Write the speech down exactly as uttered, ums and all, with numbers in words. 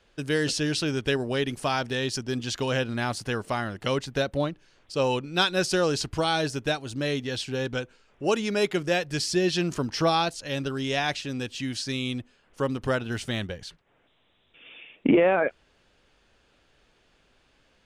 very seriously that they were waiting five days to then just go ahead and announce that they were firing the coach at that point. So not necessarily surprised that that was made yesterday, but what do you make of that decision from Trotz and the reaction that you've seen from the Predators fan base? Yeah.